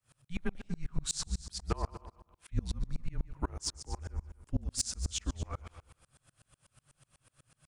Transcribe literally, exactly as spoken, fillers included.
Even he who sleeps not feels a medium pressing on him full of sinister life.